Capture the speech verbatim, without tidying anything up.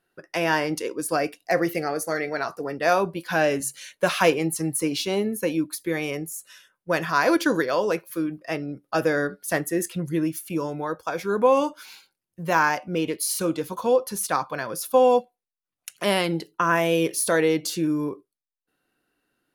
And it was like everything I was learning went out the window because the heightened sensations that you experience when high, which are real, like food and other senses can really feel more pleasurable, that made it so difficult to stop when I was full. And I started to